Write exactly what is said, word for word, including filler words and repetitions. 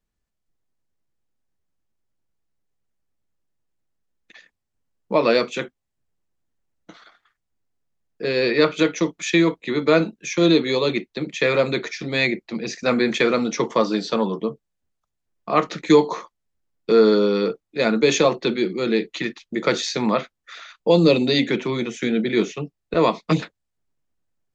Valla yapacak e, yapacak çok bir şey yok gibi. Ben şöyle bir yola gittim. Çevremde küçülmeye gittim. Eskiden benim çevremde çok fazla insan olurdu. Artık yok. E, Yani beş altıda bir böyle kilit birkaç isim var. Onların da iyi kötü huyunu suyunu biliyorsun. Devam.